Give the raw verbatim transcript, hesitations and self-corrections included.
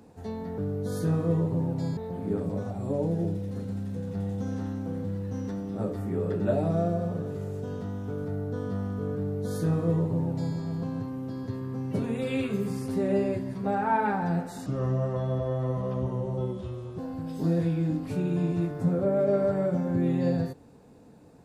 So your hope of your love, so please take my child. Will you keep her?